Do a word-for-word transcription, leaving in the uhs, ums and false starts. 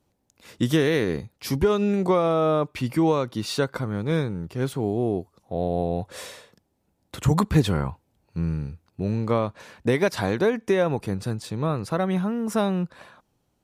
이게 주변과 비교하기 시작하면은 계속 어, 더 조급해져요. 음, 뭔가 내가 잘 될 때야 뭐 괜찮지만 사람이 항상